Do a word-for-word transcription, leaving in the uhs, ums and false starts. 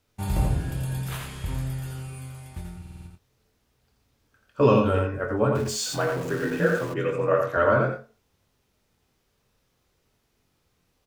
Hello again, everyone. It's Michael Friedrich here from beautiful North Carolina.